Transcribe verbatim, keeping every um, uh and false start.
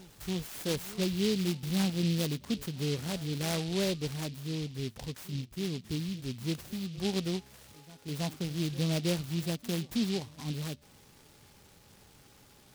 Soyez les bienvenus à l'écoute de Radio La Web, radio de proximité au pays de Dietry-Bourdeaux. Les entrevues hebdomadaires vous accueillent toujours en direct